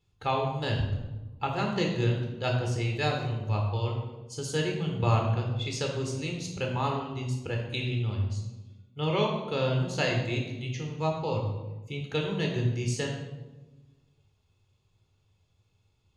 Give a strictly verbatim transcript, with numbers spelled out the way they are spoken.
Ca un merg. Aveam de gând, dacă se ivea vreun vapor, să sărim în barcă și să vâslim spre malul dinspre Illinois. Noroc că nu s-a ivit niciun vapor, fiindcă nu ne gândisem